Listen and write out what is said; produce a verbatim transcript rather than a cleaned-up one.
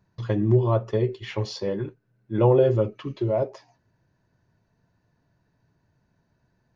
entraîne Mouratet qui chancelle, l'enlève à toute hâte.